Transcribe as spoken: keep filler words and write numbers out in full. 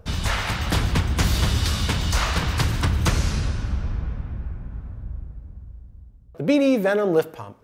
The B D Venom Lift Pump